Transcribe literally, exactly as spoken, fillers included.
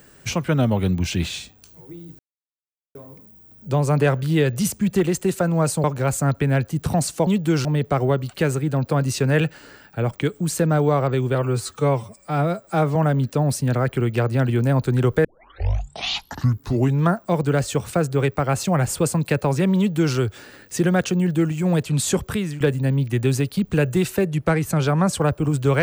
Championnat, Morgane Boucher. Oui. Dans un derby disputé, les Stéphanois sont hors grâce à un pénalty transformé de jambes par Wabi Kazri dans le temps additionnel. Alors que Oussem Aouar avait ouvert le score avant la mi-temps, on signalera que le gardien lyonnais Anthony Lopez pour une main hors de la surface de réparation à la soixante-quatorzième minute de jeu. Si le match nul de Lyon est une surprise vu la dynamique des deux équipes, la défaite du Paris Saint-Germain sur la pelouse de Rennes